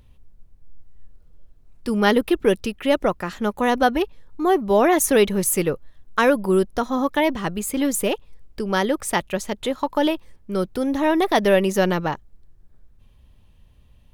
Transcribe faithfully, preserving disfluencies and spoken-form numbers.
তোমালোকে প্ৰতিক্ৰিয়া প্ৰকাশ নকৰা বাবে মই বৰ আচৰিত হৈছিলোঁ আৰু গুৰুত্বসহকাৰে ভাবিছিলোঁ যে তোমালোক ছাত্ৰ ছাত্ৰীসকলে নতুন ধাৰণাক আদৰণি জনাবা।